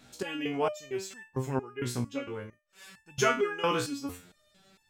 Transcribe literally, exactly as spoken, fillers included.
standing watching a street performer do some juggling. The juggler notices the